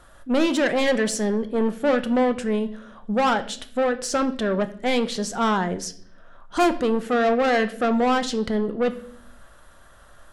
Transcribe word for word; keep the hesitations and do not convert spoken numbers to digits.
Major Anderson in Fort Moultrie watched Fort Sumter with anxious eyes, hoping for a word from Washington which